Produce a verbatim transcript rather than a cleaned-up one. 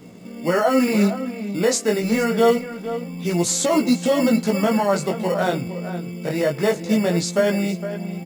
where only less than a year ago, he was so determined to memorize the Quran that he had left him and his family